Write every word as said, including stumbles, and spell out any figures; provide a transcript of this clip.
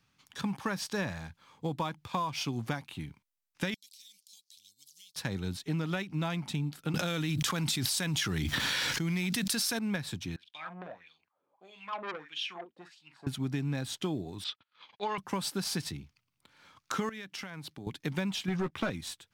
compressed air, or by partial vacuum. They became popular with retailers in the late nineteenth and early twentieth century who needed to send messages by mail or mail over short distances within their stores or across the city. Courier transport eventually replaced